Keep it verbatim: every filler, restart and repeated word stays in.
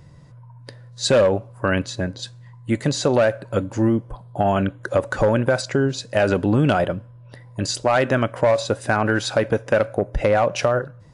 So, for instance, you can select a group on, of co-investors as a balloon item and slide them across the founder's hypothetical payout chart